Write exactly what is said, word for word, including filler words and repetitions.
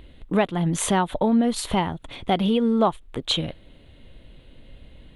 Rattler himself almost felt that he loved the church.